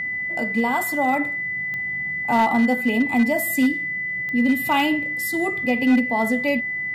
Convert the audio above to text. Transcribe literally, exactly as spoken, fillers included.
a glass rod uh, on the flame and just see, you will find soot getting deposited